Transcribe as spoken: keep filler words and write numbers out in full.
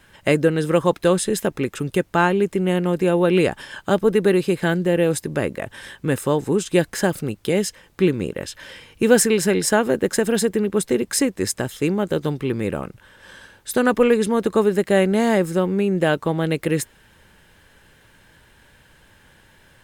Έντονες βροχοπτώσεις θα πλήξουν και πάλι τη Νέα Νότια Ουαλία, από την περιοχή Χάντερ έως την Μπέγκα, με φόβους για ξαφνικές πλημμύρες. Η βασίλισσα Ελισάβετ εξέφρασε την υποστήριξή της στα θύματα των πλημμυρών. Στον απολογισμό του κόβιντ δεκαεννέα, εβδομήντα ακόμα νεκροί